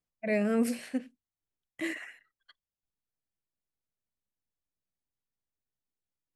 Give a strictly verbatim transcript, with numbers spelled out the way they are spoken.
Caramba.